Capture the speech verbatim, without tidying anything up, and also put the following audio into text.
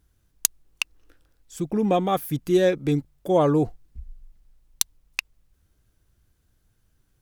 Sukulu mama fitiɛ ben koalo.